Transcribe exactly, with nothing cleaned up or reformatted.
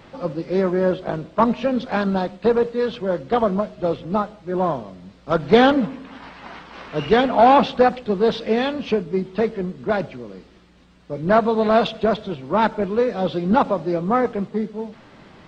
of the areas and functions and activities where government does not belong. Again, again, all steps to this end should be taken gradually, but nevertheless just as rapidly as enough of the American people